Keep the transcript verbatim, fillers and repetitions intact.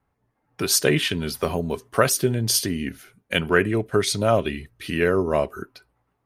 The station is the home of Preston and Steve and radio personality Pierre Robert.